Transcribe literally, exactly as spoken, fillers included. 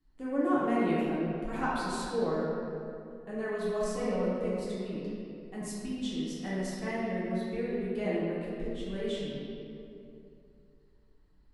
There were not many of them, perhaps a score, and there was wassail and things to eat, and speeches, and the Spaniard was bearded again in recapitulation.